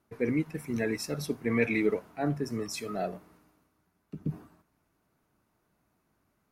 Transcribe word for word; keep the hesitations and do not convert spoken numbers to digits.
le permite finalizar su primer libro antes mencionado.